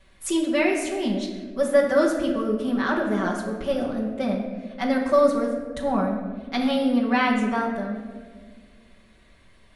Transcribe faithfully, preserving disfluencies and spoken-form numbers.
seemed very strange was that those people who came out of the house were pale and thin, and their clothes were torn and hanging in rags about them.